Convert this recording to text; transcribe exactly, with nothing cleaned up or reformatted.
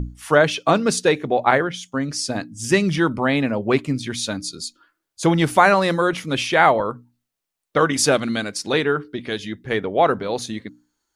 fresh, unmistakable Irish Spring scent zings your brain and awakens your senses. So when you finally emerge from the shower thirty-seven minutes later, because you pay the water bill so you can